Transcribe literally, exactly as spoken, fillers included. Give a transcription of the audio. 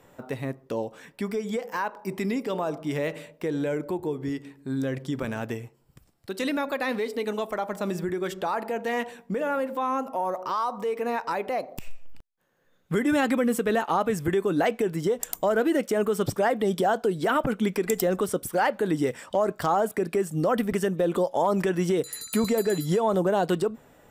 आते हैं तो, क्योंकि ये ऐप इतनी कमाल की है कि लड़कों को भी लड़की बना दे। तो चलिए मैं आपका टाइम वेस्ट नहीं करूंगा, फटाफट से हम इस वीडियो को स्टार्ट करते हैं। मेरा नाम इरफान और आप देख रहे हैं आई-टेक। वीडियो में आगे बढ़ने से पहले आप इस वीडियो को लाइक कर दीजिए और अभी तक चैनल को सब्सक्राइब नहीं किया तो यहाँ पर क्लिक करके चैनल को सब्सक्राइब कर लीजिए और खास करके इस नोटिफिकेशन बेल को ऑन कर दीजिए, क्योंकि अगर ये ऑन होगा ना तो जब